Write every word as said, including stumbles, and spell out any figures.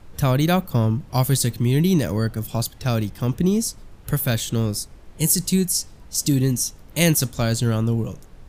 Hospitality dot com offers a community network of hospitality companies, professionals, institutes, students, and suppliers around the world.